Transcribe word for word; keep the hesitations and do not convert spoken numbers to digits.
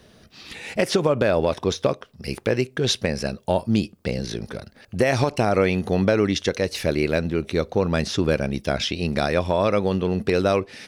Egy szóval beavatkoztak, mégpedig közpénzen, a mi pénzünkön. De határainkon belül is csak egyfelé lendül ki a kormány szuverenitási ingája, ha arra gondolunk például,